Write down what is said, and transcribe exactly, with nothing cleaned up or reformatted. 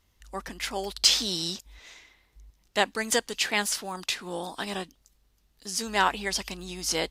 or Control T. That brings up the transform tool. I'm going to zoom out here so I can use it.